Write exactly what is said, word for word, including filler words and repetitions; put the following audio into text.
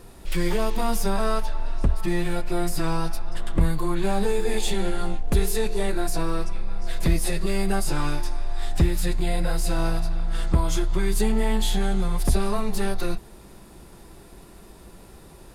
Вперед-назад, вперед-назад. Мы гуляли вечером тридцать дней назад. Тридцать дней назад, тридцать дней назад. Может быть и меньше, но в целом где-то